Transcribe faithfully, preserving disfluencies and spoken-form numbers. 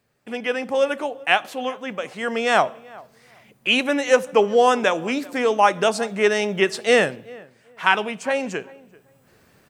Even getting political? Absolutely, but hear me out. Even if the one that we feel like doesn't get in gets in, how do we change it?